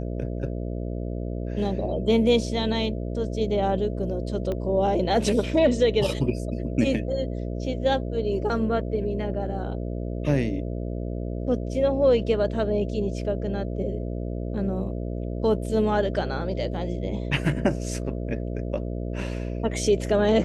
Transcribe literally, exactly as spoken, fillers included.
なんか全然知らない土地で歩くのちょっと怖いなと思いましたけど、そうです地ね。図、地図アプリ頑張って見ながら、はい。こっちの方行けば多分駅に近くなって、あの、交通もあるかなみたいな感じで、それでは。タクシー捕まえな